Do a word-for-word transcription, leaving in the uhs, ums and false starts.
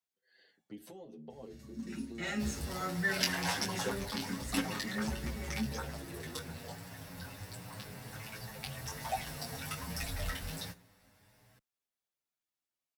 Before the boy could be the ends for a very nice